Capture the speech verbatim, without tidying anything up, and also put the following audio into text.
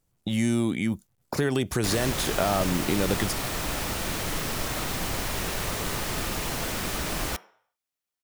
you you clearly present, um, you know, the. Cons-